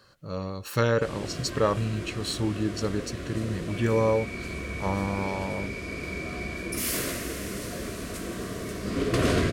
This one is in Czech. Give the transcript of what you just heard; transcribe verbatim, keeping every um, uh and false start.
fair a vlastně správně něčeho soudit za věci, které mi udělal. A